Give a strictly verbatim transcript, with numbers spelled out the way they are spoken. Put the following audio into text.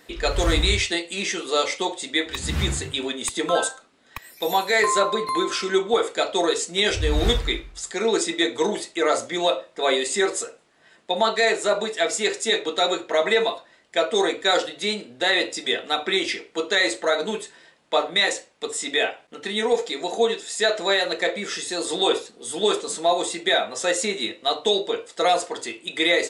которые вечно ищут, за что к тебе прицепиться и вынести мозг. Помогает забыть бывшую любовь, которая с нежной улыбкой вскрыла себе грудь и разбила твое сердце. Помогает забыть о всех тех бытовых проблемах, которые каждый день давят тебе на плечи, пытаясь прогнуть, подмять под себя. На тренировке выходит вся твоя накопившаяся злость. Злость на самого себя, на соседей, на толпы в транспорте и грязь